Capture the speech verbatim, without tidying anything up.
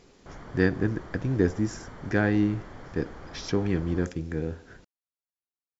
then then I think there's this guy that show me a middle finger